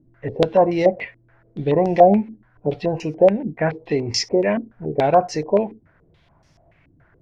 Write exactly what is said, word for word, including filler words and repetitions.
Esatariek beren gain hartzen zuten gazte hizkera garatzeko